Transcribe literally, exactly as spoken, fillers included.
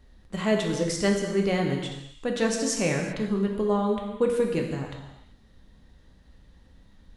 The hedge was extensively damaged, but Justice Hare, to whom it belonged, would forgive that.